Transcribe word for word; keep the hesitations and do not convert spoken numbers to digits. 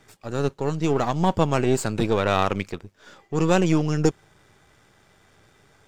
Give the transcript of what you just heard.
அதாவது குழந்தையோட அம்மா அப்பா மேலேயே சந்தேகம் வர ஆரம்பிக்குது. ஒருவேளை இவங்க ரெண்டு